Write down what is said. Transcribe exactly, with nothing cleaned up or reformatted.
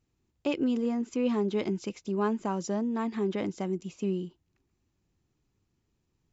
eight million three hundred sixty-one thousand nine hundred seventy-three